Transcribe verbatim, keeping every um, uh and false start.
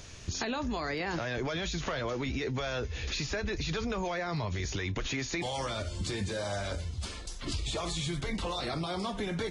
I love Maura, yeah. I know. Well, you know she's very well. We, well, she said that she doesn't know who I am, obviously, but she has seen. Maura did. Uh, she, obviously, she was being polite. I'm not, I'm not being a bitch.